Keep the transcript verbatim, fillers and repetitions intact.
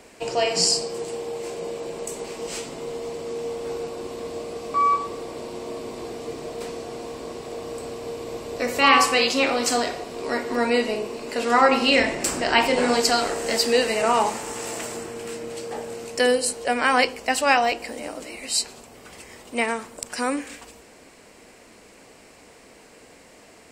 place. They're fast, but you can't really tell that we're, we're moving because we're already here. But I couldn't really tell it's moving at all. Those, um, I like. That's why I like Kone elevators. Now, come.